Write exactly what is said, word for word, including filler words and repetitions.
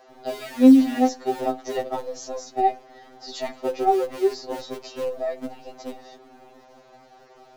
He has conducted on the suspect to check for drug abuse, also came back negative.